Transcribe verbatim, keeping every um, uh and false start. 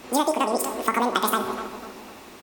Unity could have been used for comment by press time.